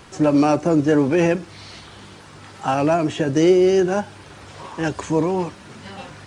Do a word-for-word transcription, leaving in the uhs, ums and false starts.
لما تنزل بهم آلام شديدة يكفرون